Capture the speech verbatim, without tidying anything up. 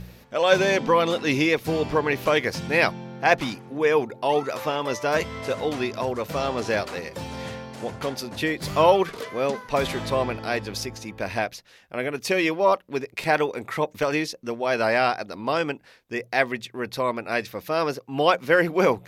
Hello there, Brian Litley here for Property Focus. Now, happy World Old Farmers Day to all the older farmers out there. What constitutes old? Well, post-retirement age of sixty perhaps. And I'm going to tell you what, with cattle and crop values the way they are at the moment, the average retirement age for farmers might very well